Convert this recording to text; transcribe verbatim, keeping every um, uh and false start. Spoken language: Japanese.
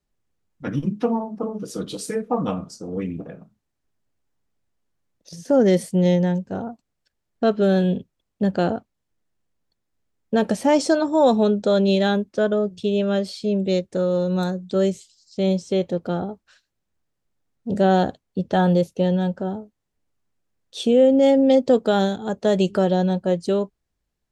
まあ、忍たま乱太郎ってそれ女性ファンなんですごい多いみたいな。そうですね。なんか、多分、なんか、なんか最初の方は本当に乱太郎、きり丸しんべヱと、まあ、土井先生とかがいたんですけど、なんか、きゅうねんめとかあたりから、なんか、上